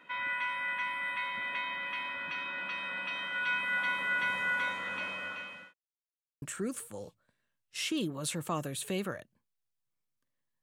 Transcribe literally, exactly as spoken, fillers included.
Truthful, she was her father's favorite.